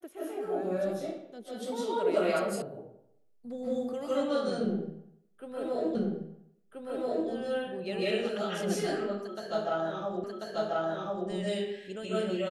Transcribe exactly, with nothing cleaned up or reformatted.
근데 세상에 뭐지? 난 지금 처음 들어, 양치하고. 뭐, 뭐 그러면은, 그러면 오늘, 그러면 오늘, 뭐 예를 들면 아침에 누가 딱 나랑 하고, 딱 나랑 하고, 오늘 이런, 이런, 이런